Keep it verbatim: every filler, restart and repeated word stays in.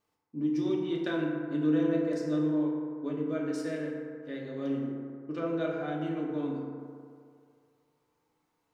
ndu jooɗi tan e ndu reena kesgal o waɗi balɗe seeɗa heyga wari ndu ɗutal ngal haalino gonga